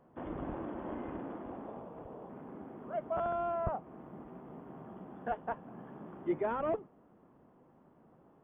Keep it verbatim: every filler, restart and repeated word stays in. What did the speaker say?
You got him?